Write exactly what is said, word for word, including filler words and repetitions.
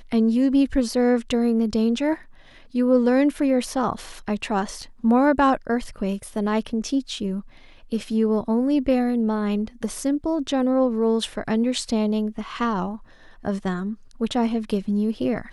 and you be preserved during the danger? You will learn for yourself, I trust, more about earthquakes than I can teach you, if you will only bear in mind the simple general rules for understanding the how of them, which I have given you here.